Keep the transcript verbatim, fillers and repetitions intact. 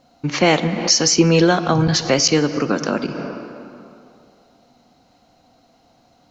L'infern s'assimila a una espècie de purgatori.